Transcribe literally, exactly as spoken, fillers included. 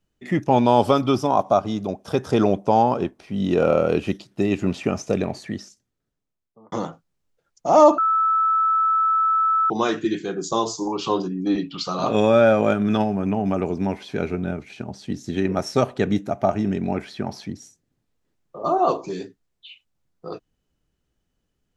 vécu pendant vingt-deux ans à Paris, donc très très longtemps, et puis euh, j'ai quitté, je me suis installé en Suisse. Ah, ah, comment a été l'effervescence aux Champs-Élysées et tout ça là? Ouais, ouais, non, mais non, malheureusement, je suis à Genève, je suis en Suisse. J'ai ma sœur qui habite à Paris, mais moi, je suis en Suisse. Ah, ok.